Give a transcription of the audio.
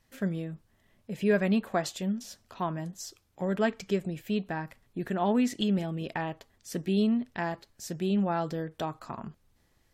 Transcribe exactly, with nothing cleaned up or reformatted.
from you. If you have any questions, comments, or would like to give me feedback, you can always email me at sabine at sabine wilder dot com.